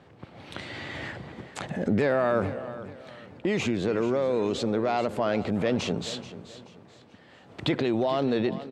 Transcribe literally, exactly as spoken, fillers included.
There are issues that arose in the ratifying conventions, particularly one that it